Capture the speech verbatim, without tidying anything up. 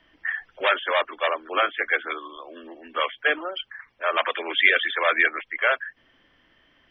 quan se va trucar l'ambulància, que és el, un, un dels temes, la patologia si se va diagnosticar.